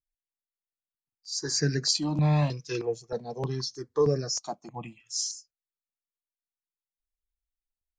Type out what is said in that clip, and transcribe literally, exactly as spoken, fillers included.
Se selecciona entre los ganadores de todas las categorías.